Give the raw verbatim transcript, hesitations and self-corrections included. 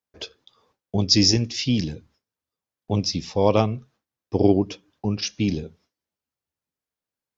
Und sie sind viele, und sie fordern Brot und Spiele.